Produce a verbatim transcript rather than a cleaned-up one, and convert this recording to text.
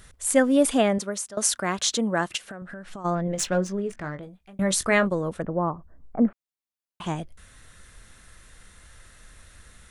Sylvia's hands were still scratched and roughed from her fall in Miss Rosalie's garden and her scramble over the wall, and her head.